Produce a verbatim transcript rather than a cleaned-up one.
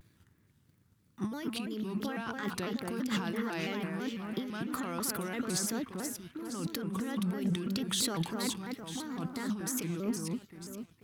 মই কিনিবৰ পৰা আটাইতকৈ ভাল পাই ইমান খৰচ কৰাৰ পিছত নতুন ঘৰত বৈদ্যুতিক চক হতাশ হৈছিলোঁ।